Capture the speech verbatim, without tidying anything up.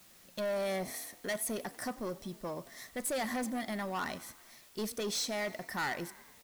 if, let's say, a couple of people, let's say a husband and a wife, if they shared a car, if